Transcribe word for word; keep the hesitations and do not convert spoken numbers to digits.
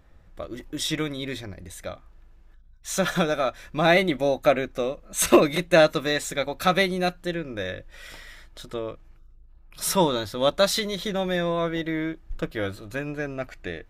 やっぱ後ろにいるじゃないですか。そう、だから前にボーカルと、そう、ギターとベースがこう壁になってるんで、ちょっと、そうなんですよ。私に日の目を浴びる時は全然なくて、